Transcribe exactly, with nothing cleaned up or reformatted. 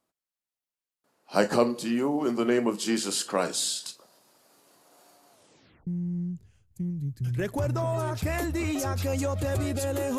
I come to you in the name of Jesus Christ. Recuerdo aquel día que yo te vi de lejos.